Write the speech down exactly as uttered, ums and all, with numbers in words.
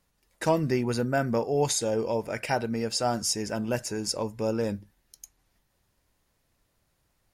Conde was a member also of Academy of Sciences and Letters of Berlin.